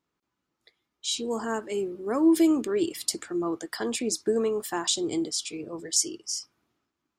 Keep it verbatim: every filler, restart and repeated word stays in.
She will have a roving brief to promote the country's booming fashion industry overseas.